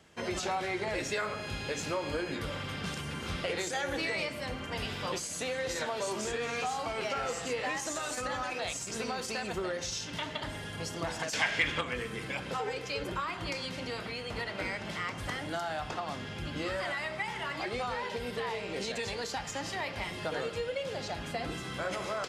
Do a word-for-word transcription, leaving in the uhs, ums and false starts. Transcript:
Happy Charlie again. It's young. It's not moody though. It's it everything. Serious and plenty focused. It's serious, yeah, the most moody, focused. He's the most everything. He's the most feverish. He's the most everything. All right, James, I hear you can do a really good American accent. No, I can't. You yeah. can. I read it on your website. Can you do an English Can you do an English accent? Sure I can. Can you do an English accent? I don't know.